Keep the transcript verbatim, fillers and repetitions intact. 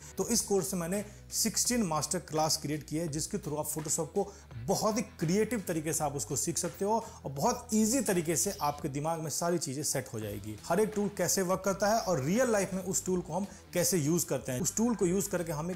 तो इस कोर्स में मैंने सोलह मास्टर क्लास क्रिएट किया है, जिसके थ्रू आप फोटोशॉप को बहुत ही क्रिएटिव तरीके से आप उसको सीख सकते हो और बहुत इजी तरीके से आपके दिमाग में सारी चीजें सेट हो जाएगी। हर एक टूल कैसे वर्क करता है और रियल लाइफ में उस टूल को हम कैसे यूज करते हैं, उस टूल को यूज करके हम